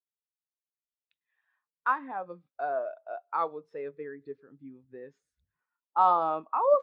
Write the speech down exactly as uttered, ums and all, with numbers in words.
I have a, uh, uh, I would say a very different view of this. Um, I will